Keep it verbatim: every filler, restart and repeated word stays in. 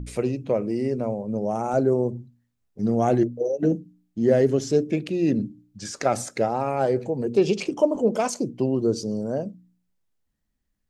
frito ali no, no alho, no alho e óleo, e aí você tem que descascar e comer. Tem gente que come com casca e tudo, assim, né?